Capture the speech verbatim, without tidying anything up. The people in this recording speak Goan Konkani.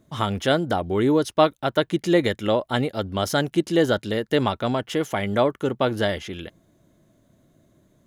हांगच्यान दाबोळी वचपाक आतां कितले घेतलो आनी अदमासान कितले जातले तें म्हाका मातशें फायंड आवट करपाक जाय आशिल्लें.